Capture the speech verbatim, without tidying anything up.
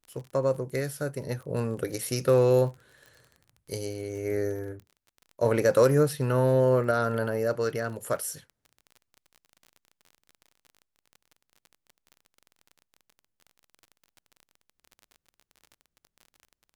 sus papas duquesas, tiene- es un requisito eh, obligatorio, si no la, la Navidad podría mufarse.